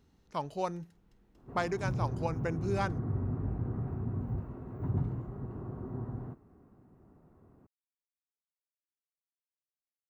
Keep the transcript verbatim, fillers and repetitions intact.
สองคนไปด้วยกันสองคนเป็นเพื่อน